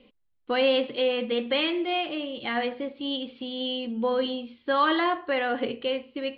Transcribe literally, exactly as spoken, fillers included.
Pues eh, depende, eh, a veces sí, sí voy sola, pero es que si me